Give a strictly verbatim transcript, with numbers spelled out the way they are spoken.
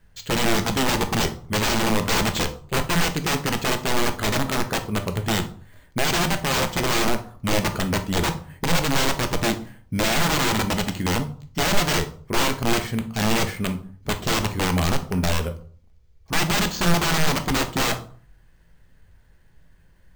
Studio പൊതുയോഗത്തിന് വിവരങ്ങൾ പ്രഖ്യാപിച്ച് automatical തിരിച്ചെടുത്തുള്ള കടം കണക്കാക്കുന്ന പദ്ധതിയിൽ നിരവധി പാർട്ടികളാണ് മോദി കണ്ടെത്തിയത്. ഇതിന് പിന്നാലെ പദ്ധതി നിയമപരമായി അനുവദിക്കുകയും ഇതിനെതിരെ റോയൽ കമ്മീഷൻ അന്വേഷണം പ്രഖ്യാപിക്കുകയുമാണ് ഉണ്ടായത്. റോബോട്ടിക് സംവിധാനം നടപ്പിലാക്കിയ